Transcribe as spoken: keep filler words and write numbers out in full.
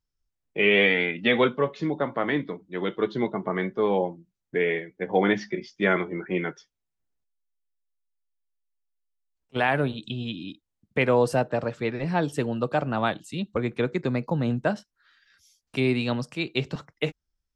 Eh, llegó el próximo campamento, llegó el próximo campamento de, de jóvenes cristianos, imagínate. Claro, y, y- pero, o sea, te refieres al segundo carnaval, ¿sí? Porque creo que tú me comentas que digamos que estos,